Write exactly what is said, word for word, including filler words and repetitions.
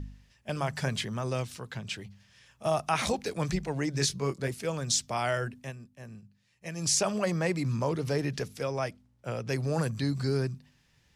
and my country, my love for country. Uh, I hope that when people read this book, they feel inspired and and and in some way maybe motivated to feel like uh, they want to do good.